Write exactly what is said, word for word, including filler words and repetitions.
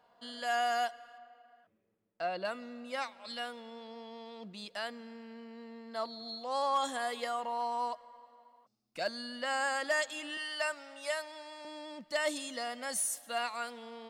ألم يعلم بأن الله يرى كلا لئن لم ينته لنسفعا